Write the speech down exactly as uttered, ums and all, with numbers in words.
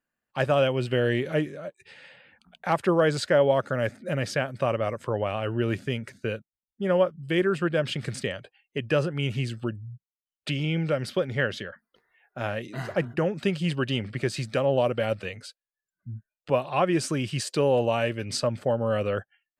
I thought that was very, I, I after Rise of Skywalker, and I, and I sat and thought about it for a while. I really think that, you know what, Vader's redemption can stand. It doesn't mean he's redeemed. I'm splitting hairs here. Uh, I don't think he's redeemed because he's done a lot of bad things, but obviously he's still alive in some form or other.